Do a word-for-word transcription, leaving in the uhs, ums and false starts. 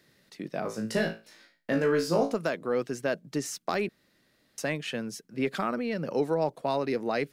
two thousand ten. And the result of that growth is that despite sanctions, the economy and the overall quality of life